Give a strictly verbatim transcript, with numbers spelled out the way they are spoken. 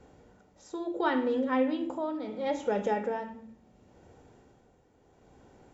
Su Guaning Irene Khong and S Rajendran